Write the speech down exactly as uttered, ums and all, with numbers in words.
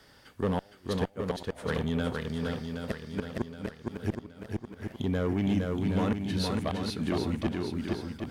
We're going to we're going to we're going to take frame, you know, you know, you know, you know, you know, you know, you know, we need, we want to just survive and do what we do, what we do, what we do.